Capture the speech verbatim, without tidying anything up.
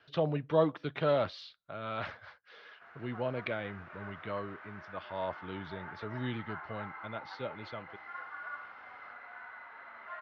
Tom, we broke the curse. Uh, we won a game when we go into the half losing. It's a really good point, and that's certainly something